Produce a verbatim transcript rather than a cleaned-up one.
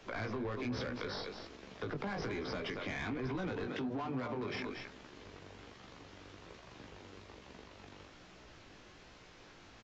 has a working surface. The capacity of such a cam is limited to one revolution.